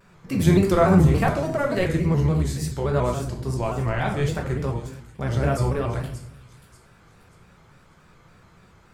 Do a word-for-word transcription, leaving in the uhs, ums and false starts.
Typ ženy, ktorá nechá to opraviť, aj keď možno by si si povedala, že toto zvládnem aj ja, vieš, takéto, len že raz hovorila taký